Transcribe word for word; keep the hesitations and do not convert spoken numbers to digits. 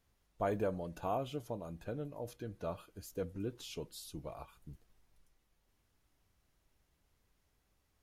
Bei der Montage von Antennen auf dem Dach ist der Blitzschutz zu beachten.